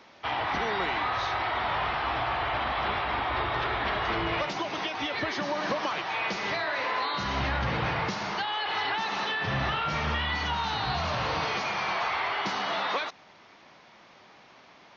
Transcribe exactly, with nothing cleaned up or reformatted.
Please. Let's go and get the official word from Mike. Carry on, Harry. The Texas Tornado!